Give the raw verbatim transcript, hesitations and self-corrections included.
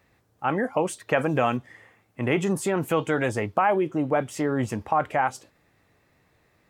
I'm your host, Kevin Dunn, and Agency Unfiltered is a bi-weekly web series and podcast